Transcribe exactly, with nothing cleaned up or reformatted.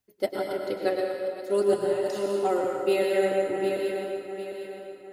The Undertaker threw the knife or bear, bear, bear.